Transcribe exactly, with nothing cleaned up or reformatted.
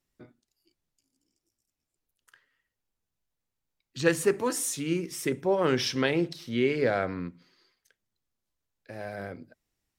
je ne sais pas si c'est pas un chemin qui est... Euh, euh,